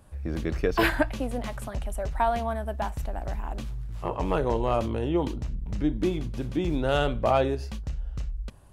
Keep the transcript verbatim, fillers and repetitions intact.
He's a good kisser? He's an excellent kisser. Probably one of the best I've ever had. I'm not gonna lie, man. You be, be to be non-biased.